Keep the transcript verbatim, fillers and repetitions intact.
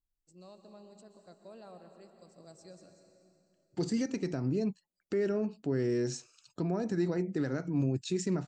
No toman mucha Coca-Cola o refrescos o gaseosas. Pues fíjate que también, pero pues como te digo, hay de verdad muchísima